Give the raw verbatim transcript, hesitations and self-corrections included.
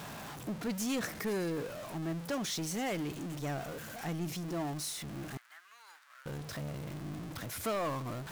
On peut dire que, en même temps, chez elle, il y a à l'évidence un amour très, très fort